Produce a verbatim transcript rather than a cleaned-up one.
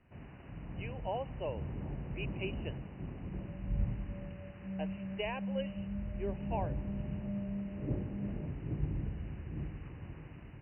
You also be patient. Establish your heart.